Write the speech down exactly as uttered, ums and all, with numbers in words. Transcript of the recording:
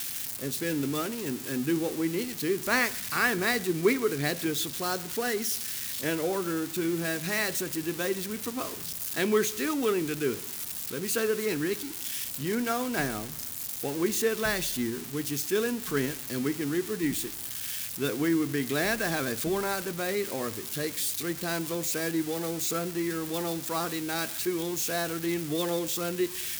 and spend the money and, and do what we needed to. In fact, I imagine we would have had to have supplied the place in order to have had such a debate as we proposed. And we're still willing to do it. Let me say that again, Ricky. You know now what we said last year, which is still in print, and we can reproduce it, that we would be glad to have a four-night debate, or if it takes three times on Saturday, one on Sunday, or one on Friday night, two on Saturday, and one on Sunday.